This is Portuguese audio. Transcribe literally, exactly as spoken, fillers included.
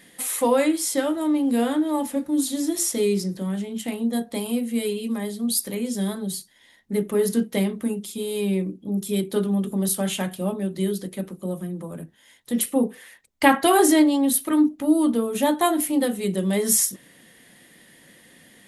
Foi, se eu não me engano, ela foi com uns dezesseis, então a gente ainda teve aí mais uns três anos depois do tempo em que, em que todo mundo começou a achar que, oh meu Deus, daqui a pouco ela vai embora. Então, tipo, quatorze aninhos para um poodle já tá no fim da vida, mas